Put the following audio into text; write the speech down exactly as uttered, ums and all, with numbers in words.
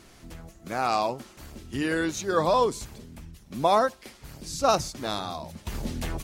Now, here's your host, Mark Susnow.